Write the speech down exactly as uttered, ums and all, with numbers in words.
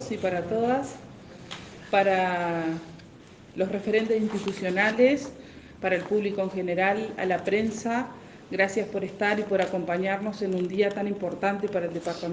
y para todas, para los referentes institucionales, para el público en general, a la prensa. Gracias por estar y por acompañarnos en un día tan importante para el departamento.